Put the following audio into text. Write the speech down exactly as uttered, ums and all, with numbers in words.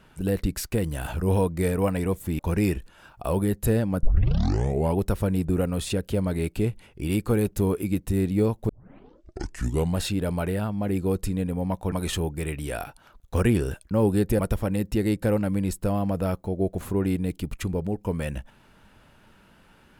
Athletics Kenya ruhonge rwa Nairobi Korir augite wa gutabania ithurano cia kiama giki iria ikoretwo igitirio akiuga macira maria mari igoti-ini nimo makoro magicungereria. Korir no ugite matabanetie giikaro na minister wa mathako guku bururi-ini Kipchumba Murkomen